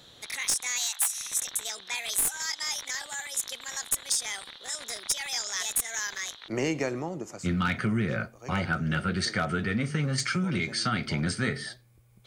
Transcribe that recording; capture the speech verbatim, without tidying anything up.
The crash diet. Stick to the old berries. Alright mate, no worries. Give my love to Michelle. Will do. Cheerio lad. Yeah, ta-ra mate. Mais également de façon... In my career, I have never discovered anything as truly exciting as this.